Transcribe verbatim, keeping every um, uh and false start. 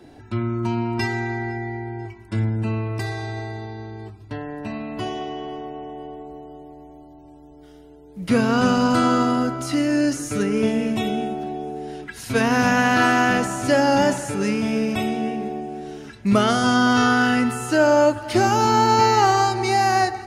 Go to sleep, fast asleep, mind so calm.